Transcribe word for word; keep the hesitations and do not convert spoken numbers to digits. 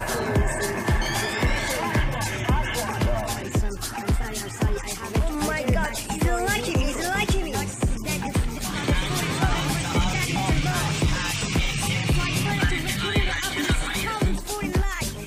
Oh my god, he's liking me, he's liking me.